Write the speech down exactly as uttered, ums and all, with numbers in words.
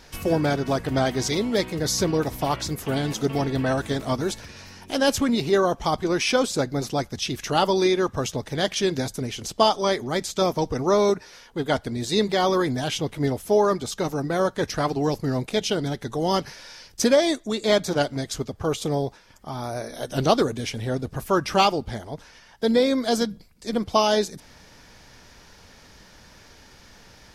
formatted like a magazine, making us similar to Fox and Friends, Good Morning America, and others. And that's when you hear our popular show segments like the Chief Travel Leader, Personal Connection, Destination Spotlight, Right Stuff, Open Road. We've got the Museum Gallery, National Communal Forum, Discover America, Travel the World from Your Own Kitchen. I mean, I could go on. Today, we add to that mix with a personal, uh, another edition here, the Preferred Travel Panel. The name, as it, it implies...